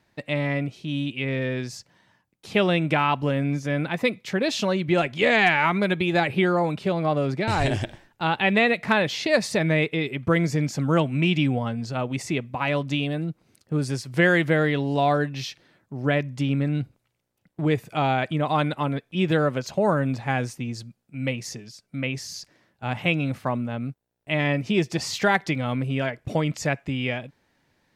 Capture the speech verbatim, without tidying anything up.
and he is killing goblins. And I think traditionally you'd be like, yeah, I'm going to be that hero and killing all those guys. uh, and then it kind of shifts, and they it, it brings in some real meaty ones. Uh, we see a bile demon, who is this very, very large red demon with, uh, you know, on, on either of its horns has these maces, mace uh, hanging from them. And he is distracting them. He like points at the uh,